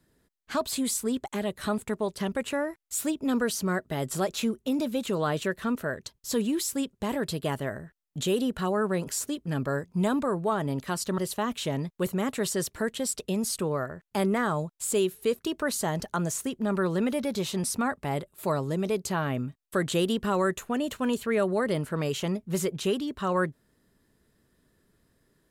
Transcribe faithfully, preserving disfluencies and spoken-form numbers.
Helps you sleep at a comfortable temperature? Sleep Number Smart Beds let you individualize your comfort, so you sleep better together. J D Power ranks Sleep Number number one in customer satisfaction with mattresses purchased in-store. And now, save fifty percent on the Sleep Number Limited Edition Smart Bed for a limited time. For J D Power twenty twenty-three award information, visit J D Power.